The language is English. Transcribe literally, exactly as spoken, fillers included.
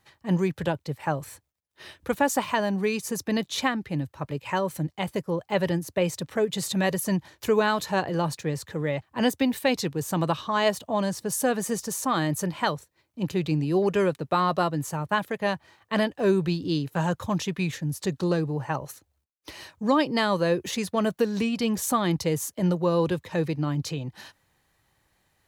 and reproductive health. Professor Helen Rees has been a champion of public health and ethical, evidence-based approaches to medicine throughout her illustrious career and has been feted with some of the highest honours for services to science and health, including the Order of the Baobab in South Africa and an O B E for her contributions to global health. Right now, though, she's one of the leading scientists in the world of COVID nineteen.